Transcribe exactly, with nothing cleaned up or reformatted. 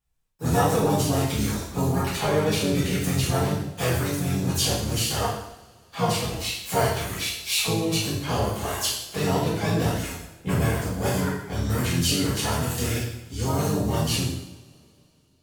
Not the ones like you, who work tirelessly to keep things running, everything would suddenly stop. Hospitals, factories, schools, and power plants, they all depend on you. No matter the weather, emergency, or time of day, you're the ones who